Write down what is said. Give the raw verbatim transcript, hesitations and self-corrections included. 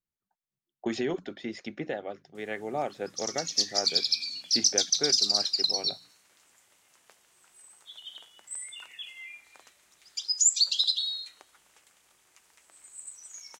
Kui see juhtub siiski pidevalt või regulaarselt orgasmi saades, siis peaks pöörduma arsti poole.